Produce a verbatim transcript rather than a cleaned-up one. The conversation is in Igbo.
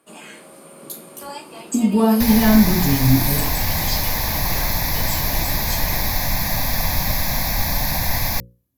Ugbo ahịhịa ndụ juru na ya.